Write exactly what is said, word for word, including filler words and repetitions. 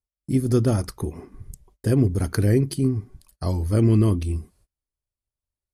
I w dodatku: temu brak ręki, a owemu nogi.